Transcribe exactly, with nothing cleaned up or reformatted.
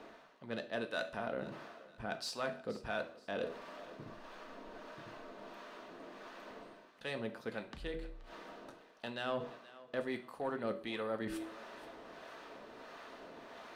I'm gonna edit that pattern. Pat select, go to pat, edit. Okay, I'm gonna click on kick, and now every quarter note beat or every